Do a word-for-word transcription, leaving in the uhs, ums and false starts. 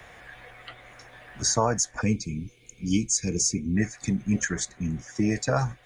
Besides painting, Yeats had a significant interest in theatre,